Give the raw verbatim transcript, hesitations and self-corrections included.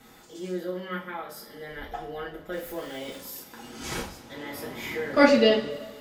he was over my house, and then I, he wanted to play Fortnite, and I said, sure. Of course you did.